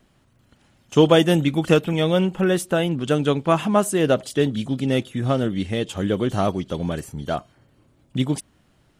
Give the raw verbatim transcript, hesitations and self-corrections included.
조 바이든 미국 대통령은 팔레스타인 무장정파 하마스에 납치된 미국인의 귀환을 위해 전력을 다하고 있다고 말했습니다. 미국